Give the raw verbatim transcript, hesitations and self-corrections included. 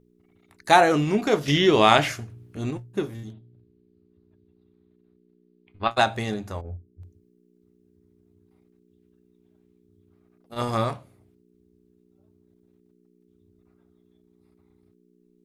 Cara, eu nunca vi, eu acho. Eu nunca vi. Vale a pena, então. Aham.